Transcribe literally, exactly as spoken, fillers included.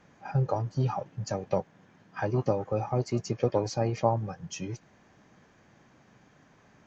香港醫學院就讀，喺呢度佢開始接觸到西方民主